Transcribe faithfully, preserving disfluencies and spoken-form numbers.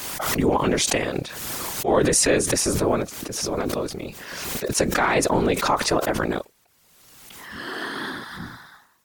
you won't understand. Or this is this is the one this is the one that blows me. It's a guys only cocktail Evernote.